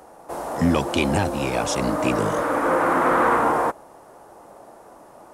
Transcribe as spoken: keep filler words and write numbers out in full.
Lo que nadie ha sentido.